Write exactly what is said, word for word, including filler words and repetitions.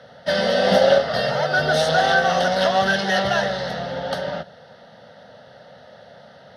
I remember standing on the corner at midnight.